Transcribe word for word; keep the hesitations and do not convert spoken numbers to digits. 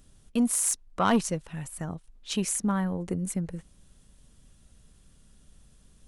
In spite of herself, she smiled in sympathy.